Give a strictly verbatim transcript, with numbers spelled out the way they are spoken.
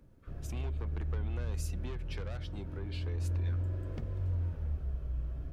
Смутно припоминая себе вчерашние происшествия.